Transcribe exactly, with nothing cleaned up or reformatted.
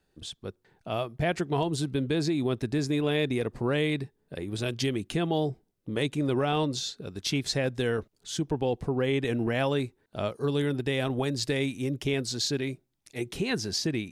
But uh, Patrick Mahomes has been busy. He went to Disneyland. He had a parade. Uh, he was on Jimmy Kimmel making the rounds. Uh, the Chiefs had their Super Bowl parade and rally uh, earlier in the day on Wednesday in Kansas City. And Kansas City